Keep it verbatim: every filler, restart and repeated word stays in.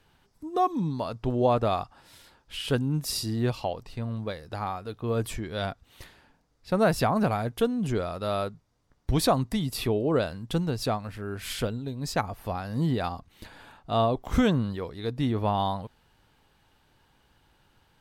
那么多的神奇、好听、伟大的歌曲，现在想起来真觉得不像地球人，真的像是神灵下凡一样。呃 Queen 有一个地方